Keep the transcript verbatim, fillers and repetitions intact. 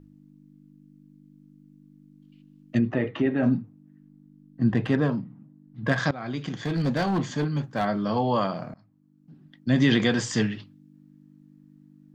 انت كده انت كده دخل عليك الفيلم ده والفيلم بتاع اللي هو نادي الرجال السري.